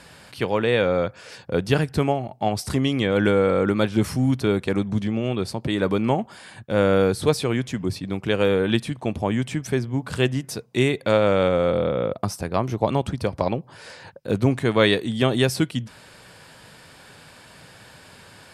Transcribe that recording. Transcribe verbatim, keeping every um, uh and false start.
qui relaie euh, euh, directement en streaming euh, le, le match de foot euh, qui est à l'autre bout du monde sans payer l'abonnement, euh, soit sur YouTube aussi. Donc les, l'étude comprend YouTube, Facebook, Reddit et euh, Instagram, je crois. Non, Twitter, pardon. Euh, donc il euh, ouais, y, y, y a ceux qui